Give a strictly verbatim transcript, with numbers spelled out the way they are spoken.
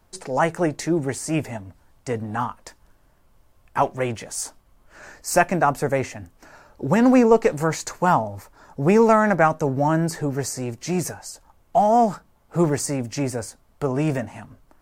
likely to receive him did not. Outrageous. Second observation. When we look at verse twelve, we learn about the ones who receive Jesus. All who receive Jesus believe in him.